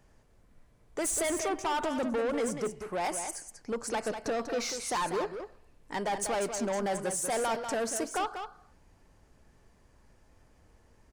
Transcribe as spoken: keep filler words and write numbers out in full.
This central part of the bone is depressed, looks like a Turkish saddle, and that's why it's known as the sella turcica.